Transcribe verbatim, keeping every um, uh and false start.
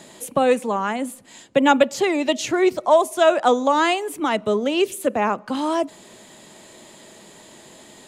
expose lies. But number two, the truth also aligns my beliefs about God.